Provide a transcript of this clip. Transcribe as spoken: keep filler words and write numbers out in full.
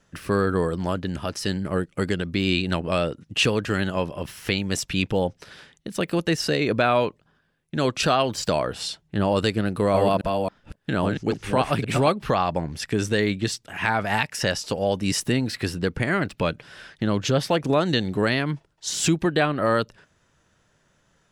Bedford or in London Hudson are, are going to be, you know, uh, children of, of famous people. It's like what they say about, you know, child stars. You know, are they going to grow up, you know, with pro- like drug problems because they just have access to all these things because of their parents? But, you know, just like London, Graham, super down to earth,